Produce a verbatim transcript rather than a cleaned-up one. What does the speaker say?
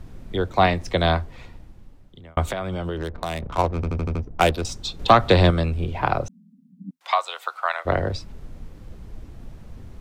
your client's gonna, you know, a family member of your client called and I just talked to him and he has positive for coronavirus.